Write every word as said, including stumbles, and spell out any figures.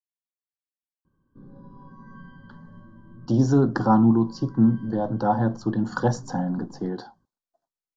Diese Granulozyten werden daher zu den Fresszellen gezählt.